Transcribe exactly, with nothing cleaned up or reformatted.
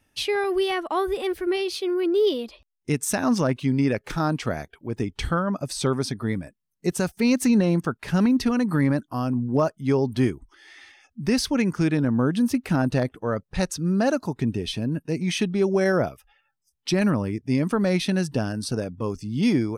sure we have all the information we need. It sounds like you need a contract with a term of service agreement. It's a fancy name for coming to an agreement on what you'll do. This would include an emergency contact or a pet's medical condition that you should be aware of. Generally, the information is done so that both you